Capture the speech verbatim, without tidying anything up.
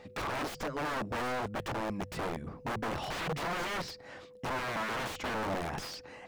constantly aware between the two. We behold Jesus and we master less.